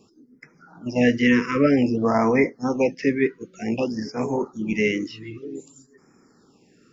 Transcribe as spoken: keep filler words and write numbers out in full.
nzagira abanzi bawe nk'agatebe ukandagizaho ibirenge.